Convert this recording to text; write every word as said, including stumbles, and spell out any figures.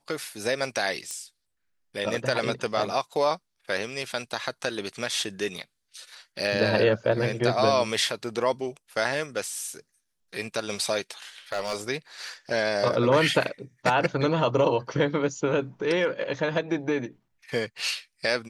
موقف زي ما انت عايز، لان اه ده انت لما حقيقة تبقى فعلا. الاقوى فاهمني، فانت حتى اللي بتمشي الدنيا. ده حقيقة آه فعلا انت اه جدا. مش هتضربه فاهم، بس انت اللي مسيطر. فاهم قصدي؟ اه آه انا اللي هو انت بح... انت عارف ان انا هضربك فاهم، بس انت ايه خلي هدي الدنيا.